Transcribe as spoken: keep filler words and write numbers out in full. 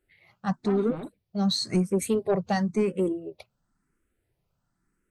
A todos Ujú. nos es, es importante el